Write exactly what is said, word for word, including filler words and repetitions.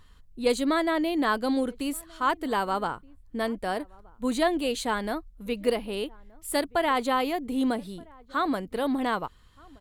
यजमानाने नागमूर्तीस हात लावावा नंतर भुजङ्गेशान विग्रहे सर्पराजाय धीमहि हा मंत्र म्हणावा.